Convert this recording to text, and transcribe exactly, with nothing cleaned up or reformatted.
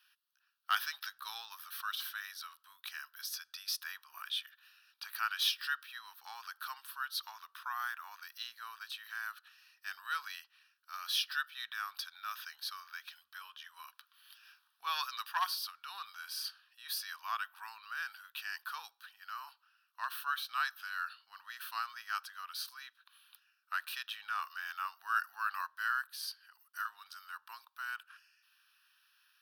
I think the goal of the first phase of boot camp is to destabilize you, to kind of strip you of all the comforts, all the pride, all the ego that you have, and really uh, strip you down to nothing so that they can build you up. Well, in the process of doing this, you see a lot of grown men who can't cope, you know? Our first night there, when we finally got to go to sleep, I kid you not, man, I'm, we're, we're in our barracks, everyone's in their bunk bed.